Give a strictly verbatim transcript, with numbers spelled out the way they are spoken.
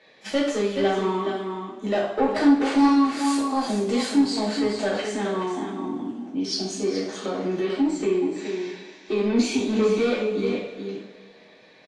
En fait, il a, un, il a aucun point fort en défense, en fait, alors que c'est un, il est censé être une défense, et, et même s'il est gay, il est, il